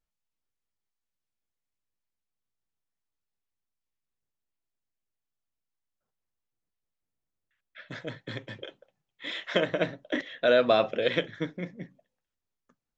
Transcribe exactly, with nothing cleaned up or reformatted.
अरे बाप रे